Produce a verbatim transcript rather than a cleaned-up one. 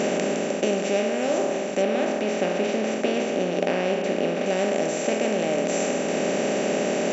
In general, there must be sufficient space in the eye to implant a second lens.